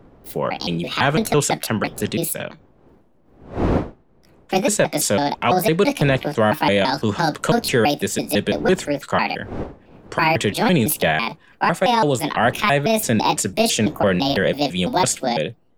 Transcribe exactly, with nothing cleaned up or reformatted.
for, and you have until September to do so. For this episode, I was able to connect with Raphael, who helped co-curate this exhibit with Ruth Carter. Prior to joining SCAD, Raphael was an archivist and exhibition coordinator at Vivian Westwood,